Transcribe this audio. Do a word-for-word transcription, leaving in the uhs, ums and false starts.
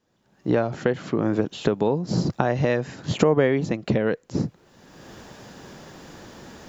Yeah, fresh fruit and vegetables. I have strawberries and carrots.